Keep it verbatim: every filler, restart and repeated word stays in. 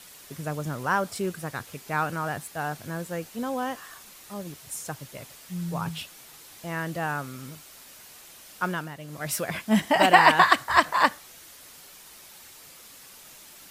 because I wasn't allowed to because I got kicked out and all that stuff. And I was like, you know what? I'll suck a dick. Mm. Watch. And um, I'm not mad anymore, I swear. But uh,